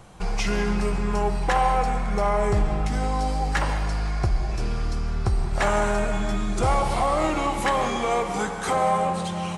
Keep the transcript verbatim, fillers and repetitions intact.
Dreamed of nobody like you, and I've heard of a love that comes